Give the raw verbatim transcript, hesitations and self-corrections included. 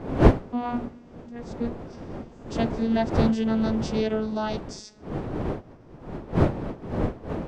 Oh, that's good. Check the left engine and then rear lights.